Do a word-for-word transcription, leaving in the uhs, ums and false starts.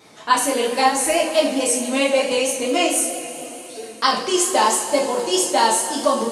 A celebrarse el diecinueve de este mes, artistas, deportistas y conductores